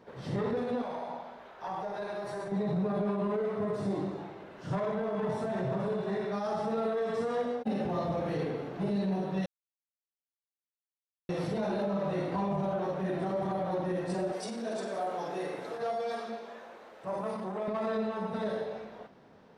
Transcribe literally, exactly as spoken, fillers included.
সেই জন্য আপনাদের কাছে বিনীতভাবে অনুরোধ করছি সর্ব অবস্থায় যে কাজগুলো রয়েছে দিনের মধ্যে শিয়ালের মধ্যে কমফার মধ্যে জলফার মধ্যে চিন্তা চেতনার মধ্যে তখন ভগবানের মধ্যে